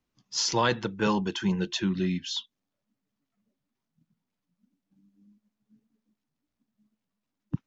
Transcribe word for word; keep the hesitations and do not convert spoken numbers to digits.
Slide the bill between the two leaves.